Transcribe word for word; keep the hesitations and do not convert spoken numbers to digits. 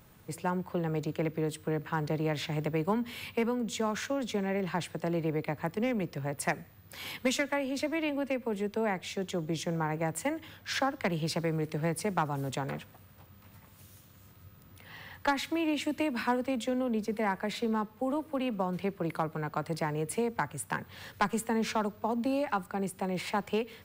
ইসলাম, খুলনা মেডিকেলে পিরোজপুরের ভান্ডারিয়ার শাহিদা বেগম এবং যশোর জেনারেল হাসপাতালে রেবেকা খাতুনের মৃত্যু হয়েছে। বেসরকারি হিসেবে রিঙ্গুতে পর্যন্ত একশো চব্বিশ জন মারা গেছেন, সরকারি হিসাবে মৃত্যু হয়েছে বাবান্ন জনের। কাশ্মীর ইস্যুতে ভারতের জন্য নিজেদের আকাশসীমা পুরোপুরি বন্ধের পরিকল্পনার কথা জানিয়েছে পাকিস্তান। পাকিস্তানের সড়ক পথ দিয়ে আফগানিস্তানের সাথে